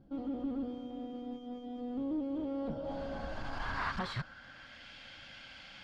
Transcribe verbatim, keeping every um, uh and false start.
أشهد